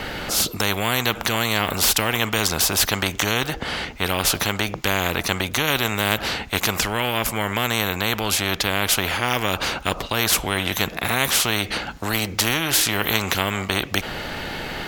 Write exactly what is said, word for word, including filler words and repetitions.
they wind up going out and starting a business. This can be good. It also can be bad. It can be good in that it can throw off more money and enables you to actually have a, a place where you can actually reduce your income be, be,